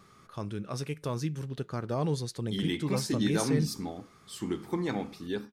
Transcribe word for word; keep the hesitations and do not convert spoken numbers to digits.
gaan doen. Als ik dan zie bijvoorbeeld de Cardano's, als het dan in crypto, dat is dan bezig zijn... sous le Premier Empire